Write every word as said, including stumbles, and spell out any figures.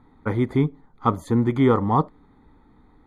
رہی تھی اب زندگی اور موت